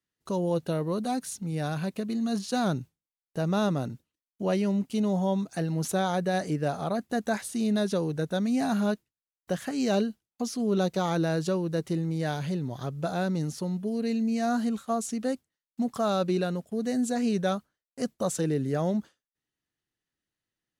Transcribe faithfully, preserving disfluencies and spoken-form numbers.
كووتر برودكتس مياهك بالمجان تماما، ويمكنهم المساعدة إذا أردت تحسين جودة مياهك. تخيل حصولك على جودة المياه المعبأة من صنبور المياه الخاص بك مقابل نقود زهيدة. اتصل اليوم